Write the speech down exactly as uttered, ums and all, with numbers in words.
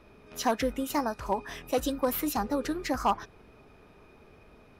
乔治低下了头，在经过思想斗争之后，